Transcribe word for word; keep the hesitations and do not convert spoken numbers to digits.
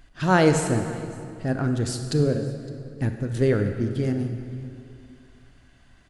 Hyacinth had understood at the very beginning.